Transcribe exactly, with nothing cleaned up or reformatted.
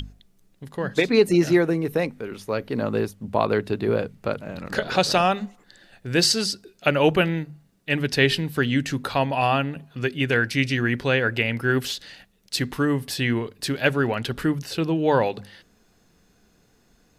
Of course. Maybe it's easier yeah. than you think. There's like, you know, they just bother to do it. But I don't know. Hassan, this is an open invitation for you to come on the either G G Replay or Game Groups to prove to to everyone, to prove to the world